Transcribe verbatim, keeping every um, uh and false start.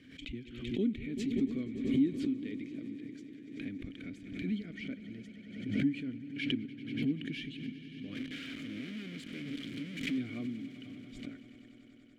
Und herzlich willkommen hier zu Daily Klappentext, deinem Podcast, der dich abschalten lässt mit Büchern, Stimmen und Geschichten. Moin. Wir haben Donnerstag.